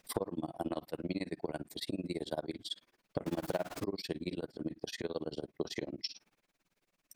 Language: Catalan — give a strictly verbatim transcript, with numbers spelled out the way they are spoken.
l'informe en el termini de quaranta-cinc dies hàbils permetrà prosseguir la tramitació de les actuacions.